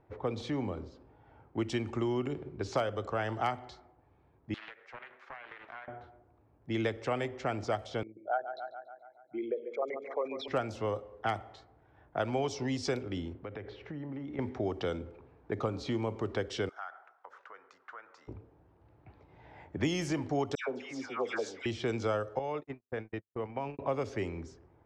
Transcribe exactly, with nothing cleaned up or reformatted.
consumers, which include the Cybercrime Act, the Electronic Filing Act, the Electronic Transactions Act, the Electronic Funds Transfer Act, and most recently, but extremely important, the Consumer Protection Act of twenty twenty. These important pieces of legislation are all intended to, among other things,